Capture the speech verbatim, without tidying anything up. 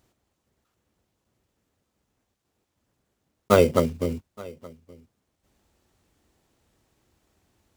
はいはいはい。はいはいはい。